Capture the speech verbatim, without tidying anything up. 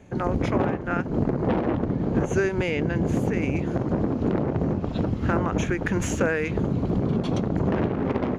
and I'll try and uh, zoom in and see how much we can see.